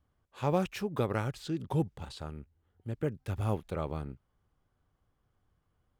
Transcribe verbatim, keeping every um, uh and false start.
ہوا چُھ گھبراہٹ سۭتۍ گوٚب باسان ، مے٘ پیٹھ دباو تراوان ۔